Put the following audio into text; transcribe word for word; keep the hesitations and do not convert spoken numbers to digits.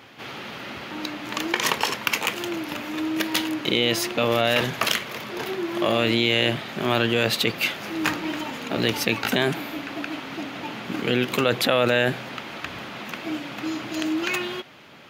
ये इसका वायर और ये है हमारा जॉयस्टिक। आप देख सकते हैं बिल्कुल अच्छा वाला है।